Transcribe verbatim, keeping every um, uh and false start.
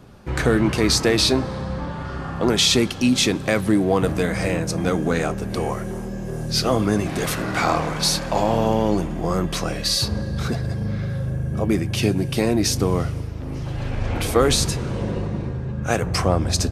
Curtain Case Station, I'm gonna shake each and every one of their hands on their way out the door. So many different powers, all in one place. I'll be the kid in the candy store. But first, I had a promise to